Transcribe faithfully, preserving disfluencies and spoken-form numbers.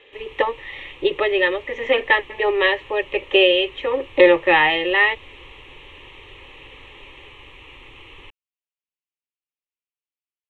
Y pues digamos que ese es el cambio más fuerte que he hecho en lo que va del año.